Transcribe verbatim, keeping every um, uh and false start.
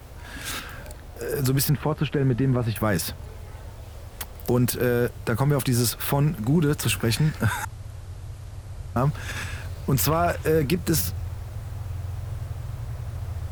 äh, so ein bisschen vorzustellen mit dem, was ich weiß. Und äh, da kommen wir auf dieses von Gude zu sprechen. Und zwar äh, gibt es